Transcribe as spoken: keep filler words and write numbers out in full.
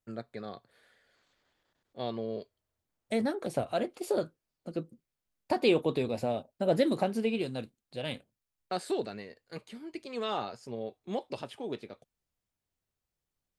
なんだっけな。あの、え、なんかさ、あれってさ、なんか、縦横というかさ、なんか全部貫通できるようになるんじゃないの？あ、そうだね。基本的には、その、もっとハチ公口が